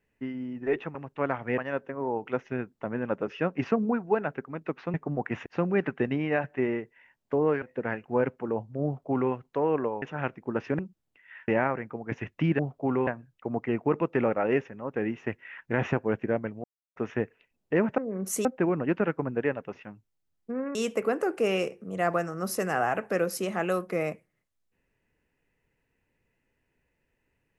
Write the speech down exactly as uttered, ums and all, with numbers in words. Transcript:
Y de hecho, vamos todas las veces. Mañana tengo clases también de natación y son muy buenas, te comento que son como que se- son muy entretenidas, te, todo el cuerpo, los músculos, todo lo, esas articulaciones se abren, como que se estiran, músculos, como que el cuerpo te lo agradece, ¿no? Te dice, gracias por estirarme el músculo. Entonces, es Mm, sí. bastante bueno, yo te recomendaría natación. Mm, Y te cuento que, mira, bueno, no sé nadar, pero sí es algo que